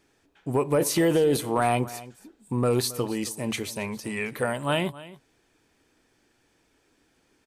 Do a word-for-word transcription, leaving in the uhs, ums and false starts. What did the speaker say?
What, let's hear those ranked most to least interesting to you currently.